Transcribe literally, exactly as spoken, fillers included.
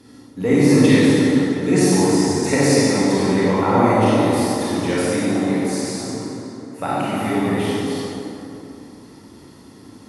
Ladies and gentlemen, this course is a test signal to enable our engineers to adjust the audio system. Thank you for your patience.